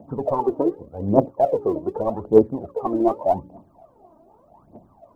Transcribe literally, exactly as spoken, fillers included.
to the conversation. The next episode of the conversation is coming up on